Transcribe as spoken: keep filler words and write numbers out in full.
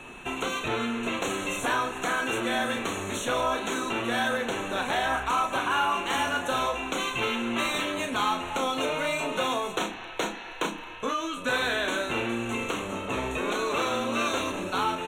Sounds kinda scary, be sure you carry the hair of the owl and a toe. If you knock on the green door, who's there?